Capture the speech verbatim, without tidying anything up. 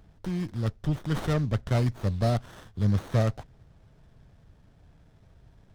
לטוס לשם בקיץ הבא למסע